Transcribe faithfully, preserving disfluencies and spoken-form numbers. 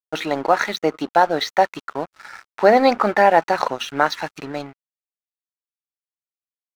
los lenguajes de tipado estático pueden encontrar atajos más fácilmente.